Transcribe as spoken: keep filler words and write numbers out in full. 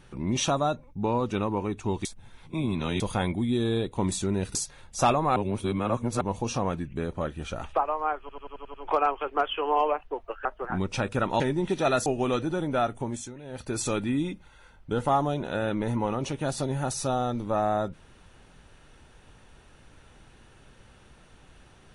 می شود با جناب آقای توقی اینایی سخنگوی کمیسیون اختصاصی. سلام عرض می‌کنم، خوش آمدید به پارک شهر. سلام عرض می‌کنم خدمت شما و صبح بخیر. متشکرم. شنیدیم که جلسه فوق‌العاده دارین در کمیسیون اقتصادی. بفرمایید مهمانان چه کسانی هستند و